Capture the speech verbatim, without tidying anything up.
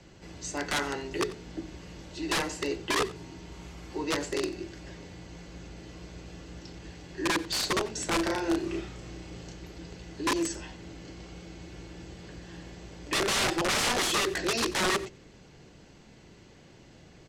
cent quarante-deux du verset deux au verset huit. Le psaume cent quarante-deux. Lisons. De ma voix, je crie à